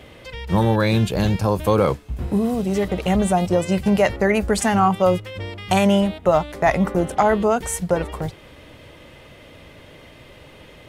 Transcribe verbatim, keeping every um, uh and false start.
normal range, and telephoto. Ooh, these are good Amazon deals. You can get thirty percent off of any book. That includes our books, but of course,